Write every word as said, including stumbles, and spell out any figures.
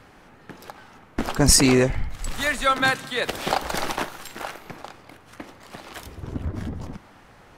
You can see there. Here's your med kit.